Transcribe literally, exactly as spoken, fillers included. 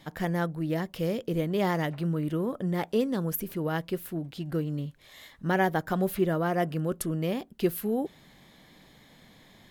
akana ngui yake ĩrĩa nĩ ya rangi mũirũ na ĩna mũcibi wa kĩbuu ngingo-inĩ. Marathaka mũbira wa rangi mũtune, kĩbuu